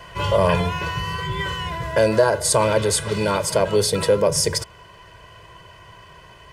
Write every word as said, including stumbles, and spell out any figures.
Um, and that song, I just would not stop listening to about sixteen